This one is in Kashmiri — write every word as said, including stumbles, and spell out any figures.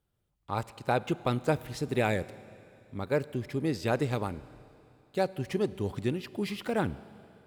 اتھ کتابہ چھِ پنژہ فیصد رعایت مگر تُہۍ چھِو مےٚ زیادٕ ہیوان۔ کیٛاہ تُہۍ چھِو مےٚ دھوکہ دِنٕچ کوٗشش کران؟